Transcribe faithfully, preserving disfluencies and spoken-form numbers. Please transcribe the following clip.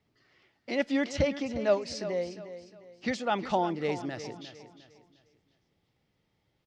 And if you're taking notes today, here's what I'm calling today's message.